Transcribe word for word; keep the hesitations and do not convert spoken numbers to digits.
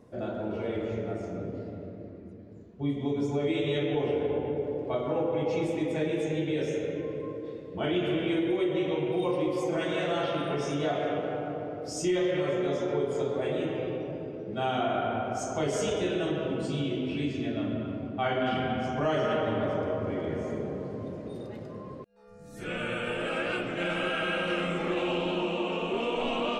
над окружающей нас миром. Пусть благословение Божие, покров Пречистой Царицы Небесной, молитвы угодников Божьих в стране нашей просият, всех нас Господь сохранит на спасительном пути жизненном. Аминь. С праздником вас приветствую.